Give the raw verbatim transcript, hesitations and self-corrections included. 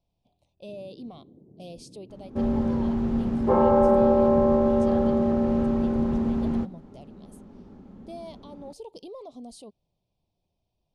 えー、今、えー、視聴いただいている方はリンクが一覧で見ていただきたいなと思っております。で、あのおそらく今の話を